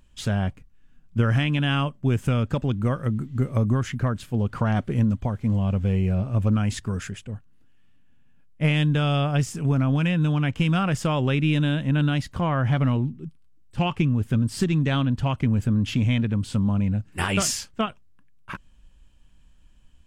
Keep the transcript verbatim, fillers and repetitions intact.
sack. They're hanging out with a couple of gar- uh, grocery carts full of crap in the parking lot of a uh, of a nice grocery store. And uh, I, when I went in, and when I came out, I saw a lady in a in a nice car having a talking with them and sitting down and talking with them, and she handed them some money. And I nice. Thought, thought